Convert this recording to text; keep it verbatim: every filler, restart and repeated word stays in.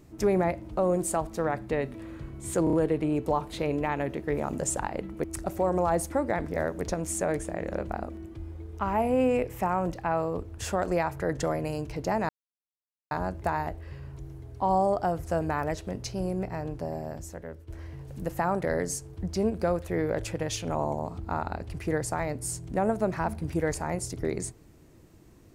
Doing my own self-directed Solidity blockchain nano degree on the side, with a formalized program here, which I'm so excited about. I found out shortly after joining Kadena that all of the management team and the sort of the founders didn't go through a traditional uh, computer science. None of them have computer science degrees.